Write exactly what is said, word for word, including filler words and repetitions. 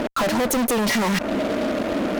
ขอโทษจริงๆค่ะ